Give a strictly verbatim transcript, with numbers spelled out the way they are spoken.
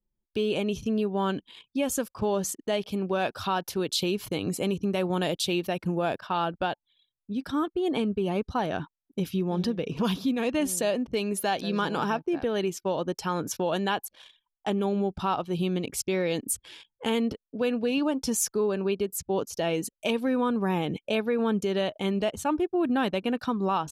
be anything you want. Yes, of course, they can work hard to achieve things. Anything they want to achieve, they can work hard, but you can't be an N B A player if you want mm. to be. Like, you know, there's mm. certain things that There's you might not have like the that. abilities for or the talents for, and that's a normal part of the human experience. And when we went to school and we did sports days, everyone ran, everyone did it. And that some people would know they're going to come last.